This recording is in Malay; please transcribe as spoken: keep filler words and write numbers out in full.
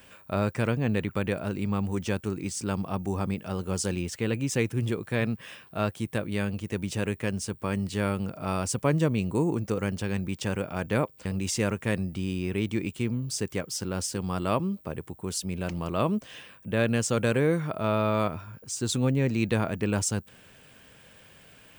uh, karangan daripada Al-Imam Hujatul Islam Abu Hamid Al-Ghazali. Sekali lagi saya tunjukkan uh, kitab yang kita bicarakan sepanjang uh, sepanjang minggu untuk rancangan Bicara Adab yang disiarkan di Radio IKIM setiap Selasa malam pada pukul sembilan malam. Dan uh, saudara, uh, sesungguhnya lidah adalah satu